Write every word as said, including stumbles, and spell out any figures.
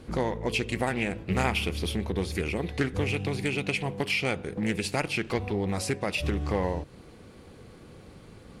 Tylko oczekiwanie nasze w stosunku do zwierząt, tylko że to zwierzę też ma potrzeby. Nie wystarczy kotu nasypać tylko